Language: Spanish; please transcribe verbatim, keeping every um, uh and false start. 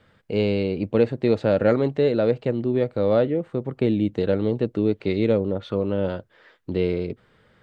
Eh, y por eso te digo, o sea, realmente la vez que anduve a caballo fue porque literalmente tuve que ir a una zona